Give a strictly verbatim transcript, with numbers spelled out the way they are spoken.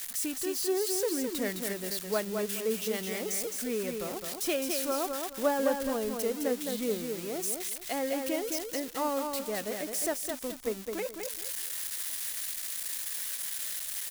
She deserves some return for this wonderfully generous, agreeable, tasteful, well-appointed, luxurious, elegant, and altogether acceptable big break.